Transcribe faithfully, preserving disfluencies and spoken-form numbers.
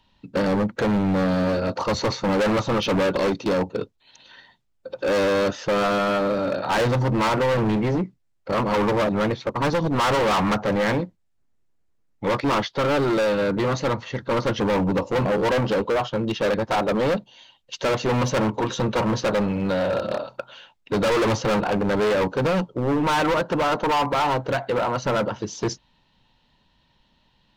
آه، ممكن آه، اتخصص في مجال مثلا شبه الاي تي او كده. آه، فعايز اخد معاه لغه انجليزي، تمام، او لغه الماني. بصراحه عايز اخد معاه لغه عامه يعني، واطلع اشتغل آه، بيه مثلا في شركه مثلا شبه فودافون او اورنج او كده، عشان دي شركات عالميه. اشتغل فيهم مثلا كول سنتر مثلا آه، لدوله مثلا اجنبيه او كده. ومع الوقت بقى طبعا بقى هترقي بقى مثلا ابقى في السيستم